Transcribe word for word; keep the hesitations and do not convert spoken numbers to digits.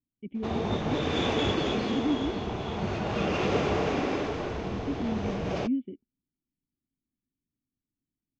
If you use it.